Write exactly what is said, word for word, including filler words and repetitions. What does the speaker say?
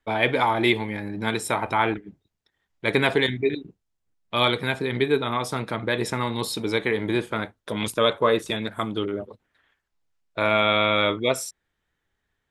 فعبء عليهم يعني، لان انا لسه هتعلم. لكن انا في الامبيدد اه لكن انا في الامبيدد انا اصلا كان بقالي سنه ونص بذاكر امبيدد، فانا كان مستواي كويس يعني الحمد لله. آه بس